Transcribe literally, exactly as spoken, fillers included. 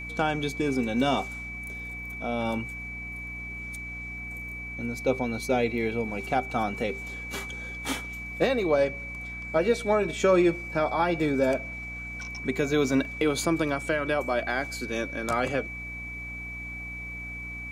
time just isn't enough. Um, and the stuff on the side here is all my Kapton tape. Anyway, I just wanted to show you how I do that, because it was an it was something I found out by accident, and I have